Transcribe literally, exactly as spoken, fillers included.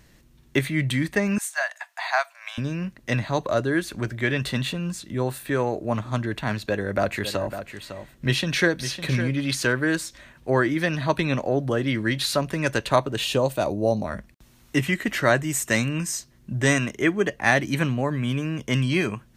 If you do things that have meaning and help others with good intentions, you'll feel one hundred times better about yourself. Better about yourself. Mission trips, Mission community trip. service, or even helping an old lady reach something at the top of the shelf at Walmart. If you could try these things, then it would add even more meaning in you.